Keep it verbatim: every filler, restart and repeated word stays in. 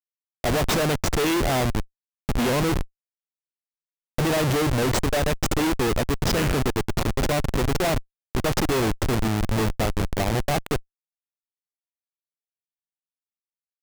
I watched N X T, um, to be honest, I mean, I enjoyed most of N X T, but I did the same thing with the SummerSlam. SummerSlam was actually really pretty mid-time with drama back then.